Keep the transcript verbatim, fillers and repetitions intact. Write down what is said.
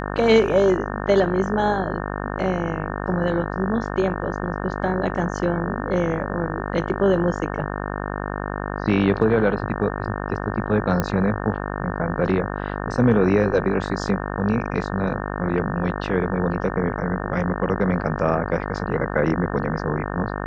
que eh, de la misma, eh, como de los mismos tiempos, nos gusta la canción eh, o el, el tipo de música. Sí, yo podría hablar de, ese tipo, ese- de este tipo de canciones, uf, me encantaría. Esa melodía de The Bittersweet Symphony es una melodía muy chévere, muy bonita, que a mí, me a mí me acuerdo que me encantaba cada vez que salía a la calle y me ponía mis audífonos.